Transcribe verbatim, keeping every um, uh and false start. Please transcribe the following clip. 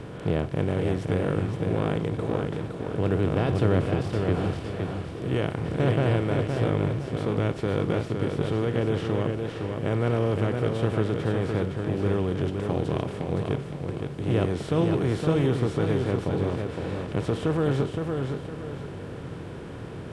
Yeah, and now he's there, lying in court. I wonder who that's a reference to. Yeah, and again, that's, um, so that's a, that's the piece. So that guy does show up. And then I love the fact that Surfer's attorney's head literally just falls off. Like it, like it, he is so, he's so useless that his head falls off. And so Surfer's, Surfer's,